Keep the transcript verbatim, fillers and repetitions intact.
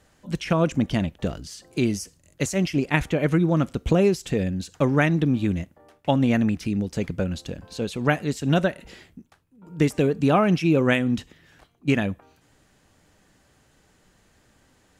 What the charge mechanic does is, essentially, after every one of the player's turns, a random unit on the enemy team will take a bonus turn. So it's, a ra it's another... There's the, the R N G around, you know...